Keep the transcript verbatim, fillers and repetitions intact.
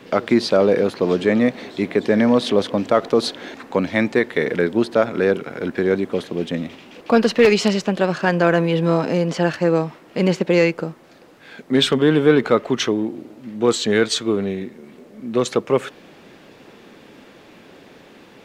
Aquí sale el Slovodenje y que tenemos los contactos con gente que les gusta leer el periódico Slovodenje. ¿Cuántos periodistas están trabajando ahora mismo en Sarajevo, en este periódico? Mi smo bili velika kuća u Bosni i Hercegovini, dosta profit.